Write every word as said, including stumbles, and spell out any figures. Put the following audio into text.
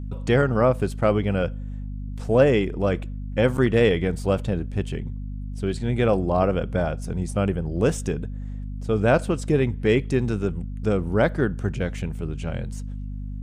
Darren Ruff is probably going to play like every day against left-handed pitching. So he's going to get a lot of at-bats, and he's not even listed. So that's what's getting baked into the, the record projection for the Giants.